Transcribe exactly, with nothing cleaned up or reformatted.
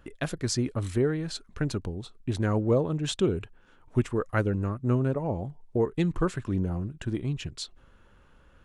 The efficacy of various principles is now well understood, which were either not known at all or imperfectly known to the ancients.